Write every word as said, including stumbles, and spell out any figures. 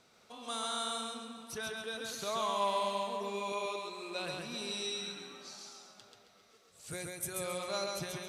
منطق سار اللهیز فطرت